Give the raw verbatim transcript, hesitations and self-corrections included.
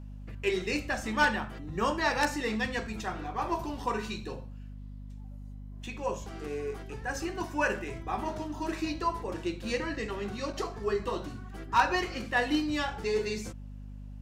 El de esta semana. No me hagas el engaña pichanga. Vamos con Jorgito. Chicos, eh, está siendo fuerte. Vamos con Jorgito porque quiero el de noventa y ocho o el Toti. A ver esta línea de... de